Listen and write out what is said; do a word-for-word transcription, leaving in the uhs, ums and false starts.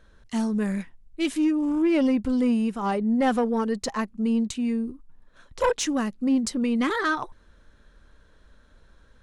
Elmer, if you really believe I never wanted to act mean to you, don't you act mean to me now.